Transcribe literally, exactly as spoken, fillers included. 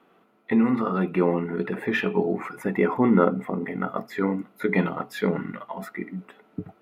In unserer Region wird der Fischerberuf seit Jahrhunderten von Generation zu Generation ausgeübt.